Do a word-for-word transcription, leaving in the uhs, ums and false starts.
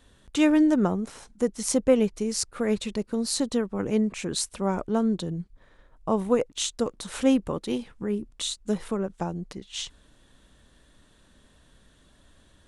During the month, the disabilities created a considerable interest throughout London, of which Doctor Fleabody reaped the full advantage.